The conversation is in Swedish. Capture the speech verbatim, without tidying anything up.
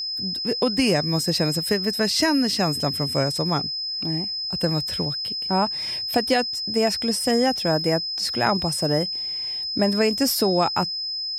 Och det måste jag känna, för vet du vad jag känner känslan från förra sommaren? Nej. Att den var tråkig. Ja, för att jag, det jag skulle säga tror jag det är att du skulle anpassa dig. Men det var inte så att